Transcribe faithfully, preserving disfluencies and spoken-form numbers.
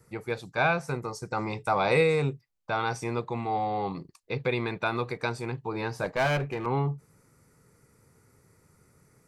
yo fui a su casa, entonces también estaba él, estaban haciendo como experimentando qué canciones podían sacar, qué no.